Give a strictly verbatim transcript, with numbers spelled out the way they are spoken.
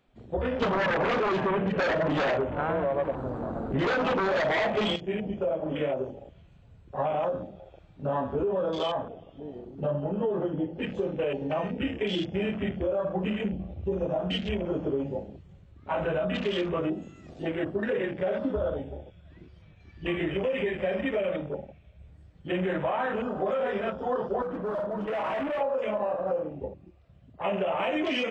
புகைத்து போற உலகளை திருப்பி தர முடியாது, இறந்து போற வாழ்க்கையை திருப்பி தர முடியாது. ஆனால் நாம் பெறுவதெல்லாம் நம் முன்னோர்கள் விட்டு சென்ற நம்பிக்கையை திருப்பி பெற முடியும் என்ற நம்பிக்கை உங்களுக்கு வைப்போம். அந்த நம்பிக்கை என்பது எங்கள் பிள்ளைகள் கல்வி பெற வைப்போம், எங்கள் யுவதிகள் கல்வி பெற வைப்போம், எங்கள் வாழ்வில் உலக இனத்தோடு போட்டி போடக்கூடிய அறிவாளர் இனமாக வைப்போம். அந்த அறிவு